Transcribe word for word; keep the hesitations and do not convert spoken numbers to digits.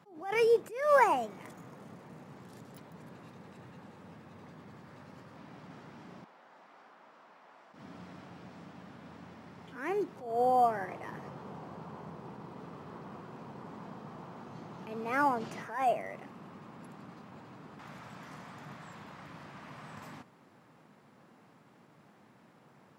What are you doing? I'm bored. And now I'm tired.